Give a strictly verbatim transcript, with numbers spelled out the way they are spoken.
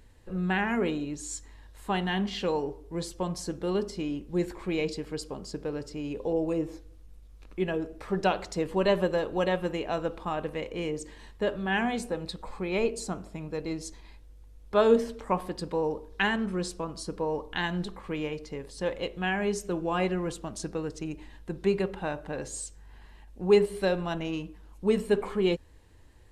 marries financial responsibility with creative responsibility, or with, you know, productive, whatever the whatever the other part of it is, that marries them to create something that is both profitable and responsible and creative. So it marries the wider responsibility, the bigger purpose, with the money, with the creative.